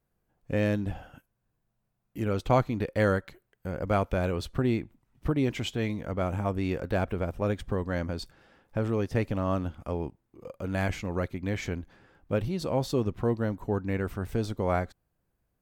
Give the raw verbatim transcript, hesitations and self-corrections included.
And, you know, I was talking to Eric uh, about that. It was pretty pretty interesting about how the adaptive athletics program has, has really taken on a, a national recognition. But he's also the program coordinator for physical acts